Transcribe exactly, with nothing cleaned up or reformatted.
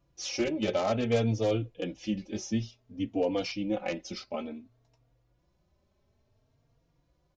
schön gerade werden soll, empfiehlt es sich, die Bohrmaschine einzuspannen.